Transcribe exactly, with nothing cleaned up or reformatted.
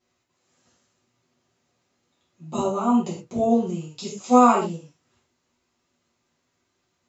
баланды полные кефали